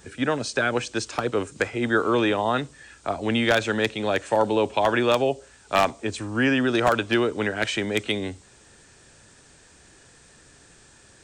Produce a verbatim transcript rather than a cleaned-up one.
If you don't establish this type of behavior early on, uh, when you guys are making like far below poverty level, um, it's really, really hard to do it when you're actually making